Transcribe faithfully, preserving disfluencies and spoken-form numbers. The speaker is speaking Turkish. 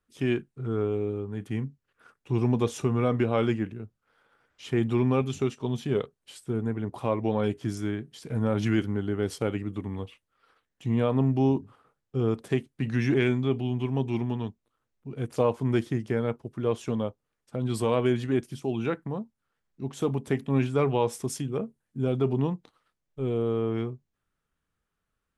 ki e, ne diyeyim, durumu da sömüren bir hale geliyor. Şey durumları da söz konusu ya, işte ne bileyim karbon ayak izi, işte enerji verimliliği vesaire gibi durumlar. Dünyanın bu e, tek bir gücü elinde bulundurma durumunun bu etrafındaki genel popülasyona sence zarar verici bir etkisi olacak mı? Yoksa bu teknolojiler vasıtasıyla ileride bunun